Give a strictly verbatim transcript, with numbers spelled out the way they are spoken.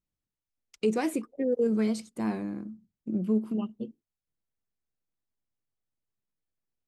Et toi, c'est quoi le voyage qui t'a euh, beaucoup marqué?